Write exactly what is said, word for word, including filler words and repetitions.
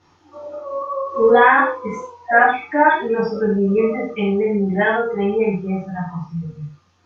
La Stavka y los supervivientes en Leningrado creían que eso era posible.